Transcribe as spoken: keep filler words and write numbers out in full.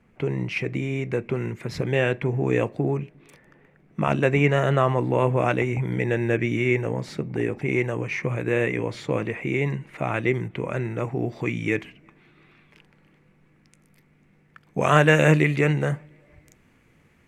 شديدة فسمعته يقول: مع الذين أنعم الله عليهم من النبيين والصديقين والشهداء والصالحين، فعلمت أنه خير. وعلى أهل الجنة